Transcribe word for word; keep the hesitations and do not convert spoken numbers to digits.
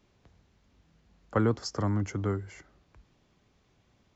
полет в страну чудовищ